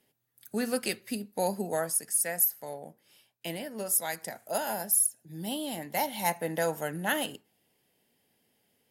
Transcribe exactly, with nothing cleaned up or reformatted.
We look at people who are successful, and it looks like to us, man, that happened overnight.